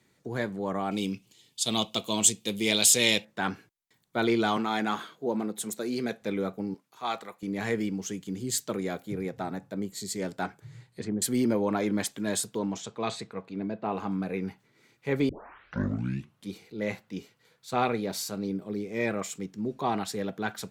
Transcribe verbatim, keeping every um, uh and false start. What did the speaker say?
puheenvuoroa, niin sanottakoon sitten vielä se, että välillä on aina huomannut semmoista ihmettelyä, kun hard rockin ja heavy musiikin historiaa kirjataan, että miksi sieltä esimerkiksi viime vuonna ilmestyneessä tuommoissa Classic Rockin ja Metal Hammerin heavy lehti sarjassa niin oli Aerosmith mukana siellä Black